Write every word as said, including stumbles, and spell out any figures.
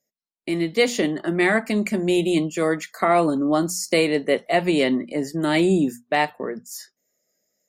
In addition, American comedian George Carlin once stated that Evian is naive backwards.